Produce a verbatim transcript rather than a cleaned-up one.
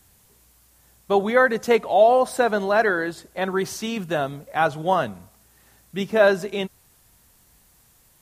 But we are to take all seven letters and receive them as one. Because in